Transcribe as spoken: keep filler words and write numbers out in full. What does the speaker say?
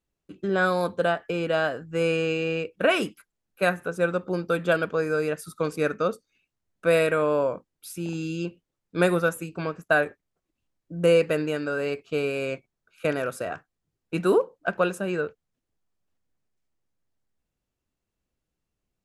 La otra era de Rake, que hasta cierto punto ya no he podido ir a sus conciertos, pero sí me gusta así como que estar dependiendo de qué género sea. ¿Y tú? ¿A cuáles has ido?